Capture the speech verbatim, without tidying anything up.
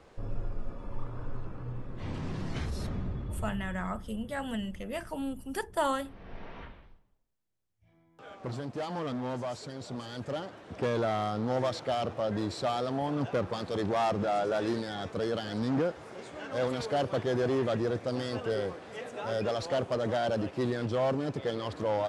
Phần nào đó khiến cho mình cảm giác không không thích thôi. Presentiamo la nuova Sense Mantra, che è la nuova scarpa di Salomon per quanto riguarda la linea trail running. È una scarpa che deriva direttamente eh, dalla scarpa da gara di Kilian Jornet, che è il nostro